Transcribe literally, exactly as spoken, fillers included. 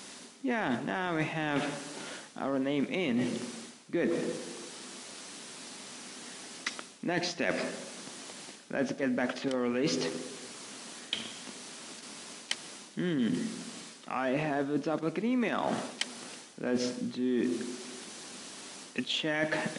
Yeah, now we have our name in. Good. Next step. Let's get back to our list. Hmm. I have a duplicate email. Let's do a check